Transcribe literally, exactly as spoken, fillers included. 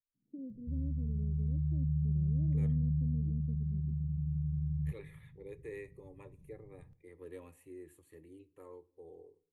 Sí, utilizamos el de derecha e izquierda. Yo la verdad Claro, no sé muy bien qué significa. claro, pero este es como más de izquierda, que podríamos decir socialista o, o